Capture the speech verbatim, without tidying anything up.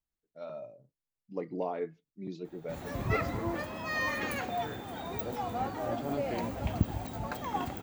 uh, like live music event.